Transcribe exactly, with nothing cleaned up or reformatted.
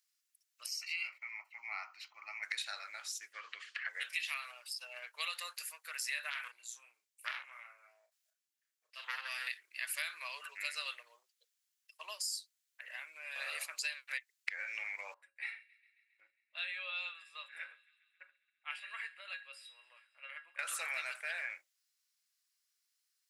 بس ايه، شايف المفروض ما اعديش كل ما اجيش على نفسي برضه في ما حاجات. تجيش على نفسك ولا تقعد تفكر زيادة عن اللزوم، فاهم؟ طب هو هي- يعني فاهم اقول له كذا ولا ما اقول له كذا؟ خلاص يا عم يفهم زي ما يفهم. كأنه مراتي. ايوه بالظبط كده. عشان راحة بالك بس، والله انا بحبكم بس انتوا ما انا الاتنين. فاهم.